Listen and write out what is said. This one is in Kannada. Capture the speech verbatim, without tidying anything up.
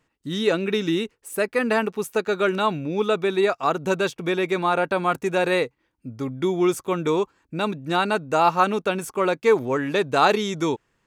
ಈ ಅಂಗ್ಡಿಲಿ ಸೆಕೆಂಡ್ ಹ್ಯಾಂಡ್ ಪುಸ್ತಕಗಳ್ನ ಮೂಲ ಬೆಲೆಯ ಅರ್ಧದಷ್ಟ್ ಬೆಲೆಗೆ ಮಾರಾಟ ಮಾಡ್ತಿದಾರೆ. ದುಡ್ಡೂ ಉಳ್ಸ್ಕೊಂಡು, ನಮ್ ಜ್ಞಾನದ್ ದಾಹನೂ ತಣಿಸ್ಕೊಳಕ್ಕೆ ಒಳ್ಳೆ ದಾರಿ ಇದು.